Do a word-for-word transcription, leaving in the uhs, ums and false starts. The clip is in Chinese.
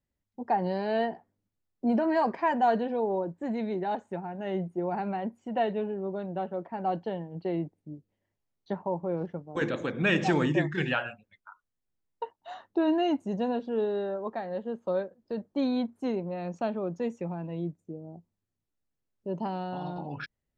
我感觉你都没有看到，就是我自己比较喜欢那一集，我还蛮期待，就是如果你到时候看到证人这一集之后会有什么会的会的，那一季我一定感受。更加认真的看。对，那一集真的是我感觉是所有就第一季里面算是我最喜欢的一集了，就他哦，